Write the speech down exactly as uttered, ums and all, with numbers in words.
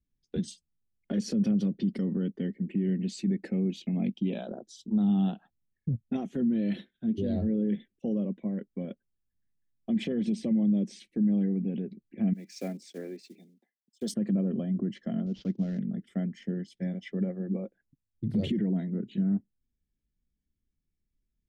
it's I sometimes I'll peek over at their computer and just see the codes. And I'm like, yeah, that's not not for me. I can't yeah. really pull that apart, but I'm sure as just someone that's familiar with it, it kind of makes sense, or at least you can. It's just like another language, kind of. It's like learning like French or Spanish or whatever, but exactly. Computer language, you know.